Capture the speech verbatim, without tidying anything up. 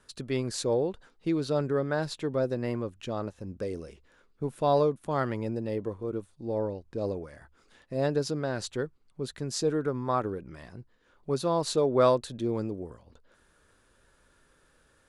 To being sold, he was under a master by the name of Jonathan Bailey, who followed farming in the neighborhood of Laurel, Delaware, and as a master was considered a moderate man, was also well-to-do in the world.